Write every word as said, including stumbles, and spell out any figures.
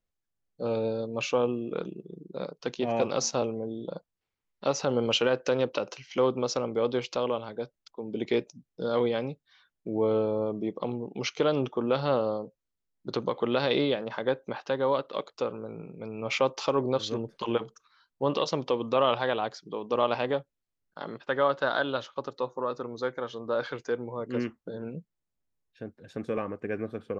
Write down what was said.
آه، مشروع ال- التكييف كان اه. اسهل من ال- اسهل من المشاريع التانية بتاعت الفلود مثلا، بيقعدوا يشتغلوا على حاجات كومبليكيتد قوي يعني. وبيبقى م- مشكلة ان كلها بتبقى كلها ايه يعني، حاجات محتاجة وقت اكتر من من مشروع التخرج نفسه بالظبط. المتطلب. وانت اصلا بتبقى بتدور على حاجة العكس، بتبقى بتدور على حاجة محتاجة وقت اقل عشان خاطر توفر وقت المذاكرة، عشان ده اخر ترم وهكذا، امم. فاهمني؟ عشان عشان تسرع، ما تجهز نفسك